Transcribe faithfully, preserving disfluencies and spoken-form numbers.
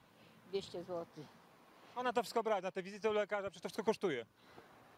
dwieście złotych. Ona to wszystko brać, na tę wizytę u lekarza, przecież to wszystko kosztuje.